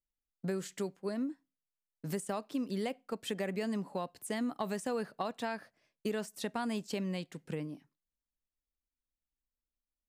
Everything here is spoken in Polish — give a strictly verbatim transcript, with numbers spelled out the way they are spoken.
Był szczupłym, wysokim i lekko przygarbionym chłopcem o wesołych oczach i roztrzepanej ciemnej czuprynie.